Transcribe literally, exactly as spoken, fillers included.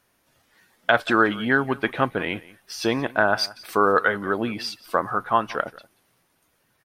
After a year with the company, Singh asked for a release from her contract.